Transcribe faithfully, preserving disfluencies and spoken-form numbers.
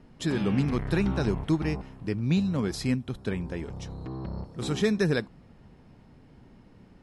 Del domingo treinta de octubre de mil novecientos treinta y ocho. Los oyentes de la